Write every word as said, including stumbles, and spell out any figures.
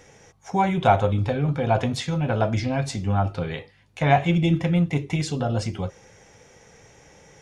Fu aiutato ad interrompere la tensione dall'avvicinarsi di un altro re, che era evidentemente teso dalla situazione.